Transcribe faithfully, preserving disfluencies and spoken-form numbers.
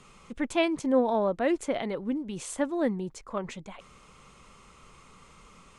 I pretend to know all about it, and it wouldn't be civil in me to contradict.